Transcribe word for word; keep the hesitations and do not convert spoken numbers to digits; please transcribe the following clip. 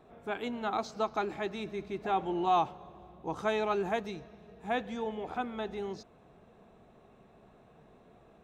فإن أصدق الحديث كتاب الله، وخير الهدي هدي محمد